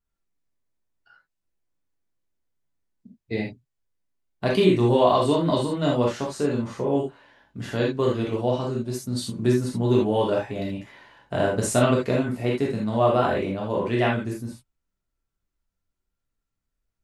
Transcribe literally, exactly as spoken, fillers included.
ايه، اكيد. وهو اظن اظن هو الشخص اللي مشروعه مش هيكبر غير لو هو حاطط بيزنس بيزنس موديل واضح يعني. آه بس انا بتكلم في حته ان هو بقى، يعني هو اوريدي عامل بيزنس.